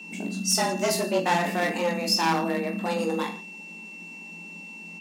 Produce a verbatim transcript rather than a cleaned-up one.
options. So this would be better for an interview style where you're pointing the mic.